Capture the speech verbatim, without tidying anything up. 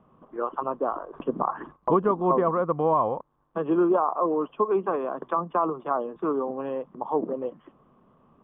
ပြီးတော့ဆန္ဒပြဖြစ်ပါတယ်ဘိုးချုပ်ကိုတယောက်တည်းသဘောရောအဲဒီလိုပြဟိုချုပ်ကိစ္စရအကြောင်းကြားလို့ရတယ်ဆိုရုံနဲ့မဟုတ်ဘဲနဲ့